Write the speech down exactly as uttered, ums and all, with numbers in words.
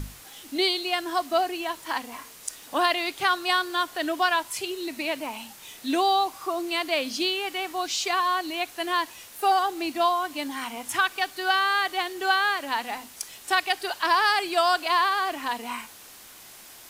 nyligen har börjat, Herre. Och Herre, hur kan vi annat än att bara tillbe dig, lovsjunga dig, ge dig vår kärlek den här förmiddagen, Herre. Tack att du är den du är, Herre. Tack att du är, jag är, Herre.